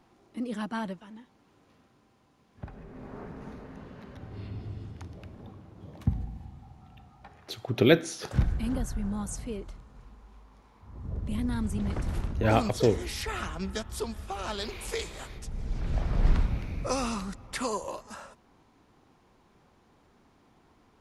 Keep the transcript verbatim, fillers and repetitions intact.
In ihrer Badewanne. Zu guter Letzt. Angers Remorse fehlt. Wer nahm sie mit? Ja, ach so. Scham wird zum fahlen Pferd. Oh, Thor.